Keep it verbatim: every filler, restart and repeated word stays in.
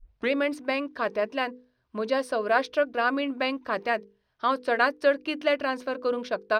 Payments bank खात्यांतल्यान म्हज्या सौराष्ट्र ग्रामीण बँक खात्यांत हांव चडांत चड कितले ट्रान्स्फर करूंक शकतां?